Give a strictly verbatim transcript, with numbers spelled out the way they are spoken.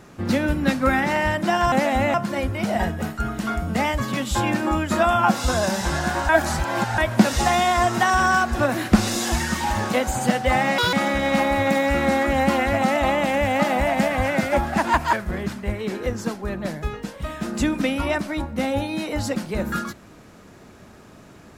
Tune the grand up, they did. Dance your shoes off. Start the band up. It's today. Every day is a winner. To me, every day is a gift.